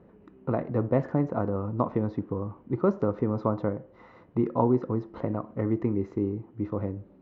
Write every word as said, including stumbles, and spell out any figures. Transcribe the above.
like the best kinds are the not famous people because the famous ones right they always always plan out everything they say beforehand